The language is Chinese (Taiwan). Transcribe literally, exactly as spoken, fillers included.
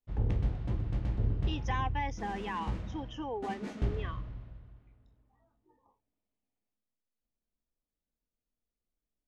一朝被蛇咬，处处蚊子鸟。